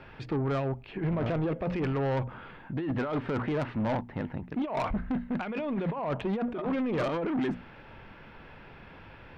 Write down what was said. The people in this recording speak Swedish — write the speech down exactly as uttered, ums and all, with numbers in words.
historia och hur man kan hjälpa till och bidrag för giraffmat helt enkelt. Ja, nej, men underbart. Jätterolig nyhet. Ja, vad roligt.